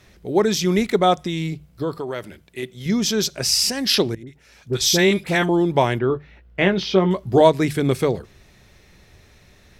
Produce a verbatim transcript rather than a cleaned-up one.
But what is unique about the Gurkha Revenant? It uses essentially the same Cameroon binder and some broadleaf in the filler.